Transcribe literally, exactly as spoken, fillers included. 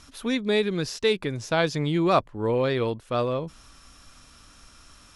We've made a mistake in sizing you up, Roy, old fellow.